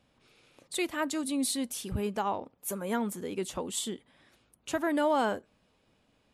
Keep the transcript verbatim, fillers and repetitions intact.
所以他究竟是体会到怎么样子的一个仇视？ Trevor Noah